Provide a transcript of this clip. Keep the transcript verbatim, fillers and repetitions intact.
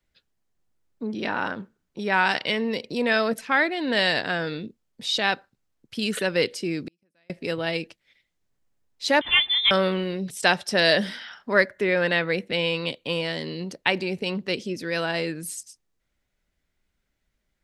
Yeah. Yeah. And, you know, it's hard in the um Shep piece of it too, because I feel like Shep has his own stuff to work through and everything. And I do think that he's realized